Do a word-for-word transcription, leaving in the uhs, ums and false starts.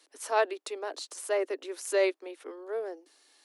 It's hardly too much to say that you've saved me from ruin.